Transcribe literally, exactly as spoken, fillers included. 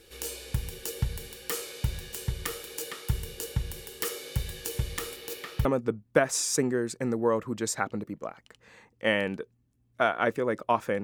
Some of the best singers in the world who just happen to be black. And uh, I feel like often